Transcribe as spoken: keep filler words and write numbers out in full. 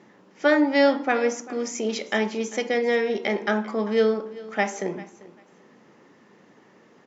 Fernvale Primary School C H I J Secondary and Anchorvale Crescent